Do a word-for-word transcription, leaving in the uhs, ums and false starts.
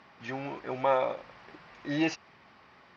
de um, uma... E esse